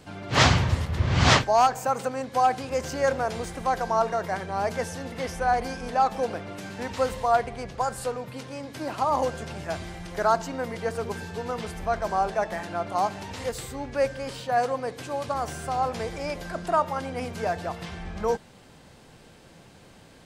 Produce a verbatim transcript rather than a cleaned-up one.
पाक सरजमीन पार्टी के चेयरमैन मुस्तफा कमाल का कहना है कि सिंध के शहरी इलाकों में पीपल्स पार्टी की बदसलूकी की इंतहा हो चुकी है। कराची में मीडिया से गुफ्तगू में मुस्तफा कमाल का कहना था कि सूबे के शहरों में चौदह साल में एक कतरा पानी नहीं दिया गया।